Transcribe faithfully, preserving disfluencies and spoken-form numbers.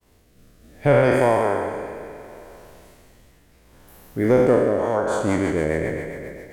Heavenly Father, we lift up our hearts to you today.